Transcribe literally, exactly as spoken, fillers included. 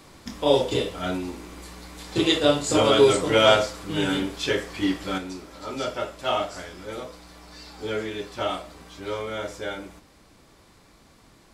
Okay. And to get them some of those grasp mm-hmm. and check people, and I'm not a talker, you know. I don't really talk, you know what I'm saying?